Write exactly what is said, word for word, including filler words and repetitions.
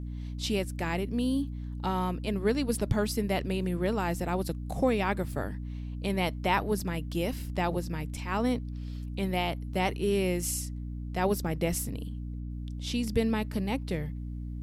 She has guided me, um, and really was the person that made me realize that I was a choreographer, and that that was my gift, that was my talent, and that that is that was my destiny. She's been my connector.